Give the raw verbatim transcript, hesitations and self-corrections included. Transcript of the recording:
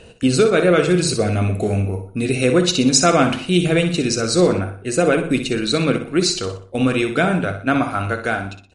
Izooba ry'abajulizi ba Namugongo niriheebwa ekitiinisa abantu haihi ab'enyikiriza zoona ezi abarikwikiririza omuri Kristo omuri Uganda n'amahanga gandi.